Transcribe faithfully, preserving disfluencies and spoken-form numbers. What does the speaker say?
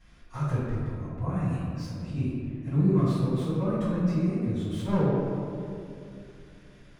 Other people are buying some here, and we must also buy twenty acres or so.